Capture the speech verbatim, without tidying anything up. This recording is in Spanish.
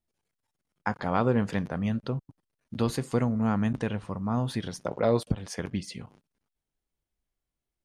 Acabado el enfrentamiento, doce fueron nuevamente reformados y restaurados para el servicio.